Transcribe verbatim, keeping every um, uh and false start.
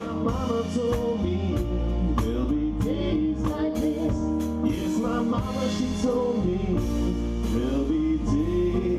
Mama told me there'll be days like this. Yes, my mama, she told me there'll be days.